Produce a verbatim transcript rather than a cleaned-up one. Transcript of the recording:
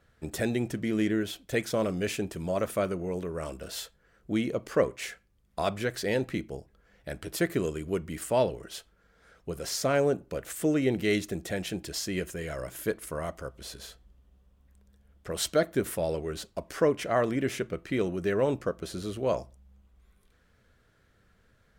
intending to be leaders, takes on a mission to modify the world around us, we approach objects and people, and particularly would-be followers, with a silent but fully engaged intention to see if they are a fit for our purposes. Prospective followers approach our leadership appeal with their own purposes as well.